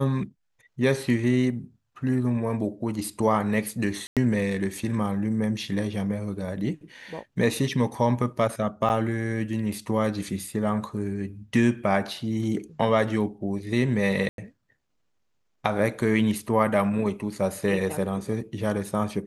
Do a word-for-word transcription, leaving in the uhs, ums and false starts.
Hum, J'ai suivi plus ou moins beaucoup d'histoires annexes dessus, mais le film en lui-même, je ne l'ai jamais regardé. Bon, Mais si je me trompe pas, ça parle d'une histoire difficile entre deux parties, on va dire opposées, mais avec euh, une histoire d'amour et tout ça, c'est c'est dans exactement. ce genre de sens, je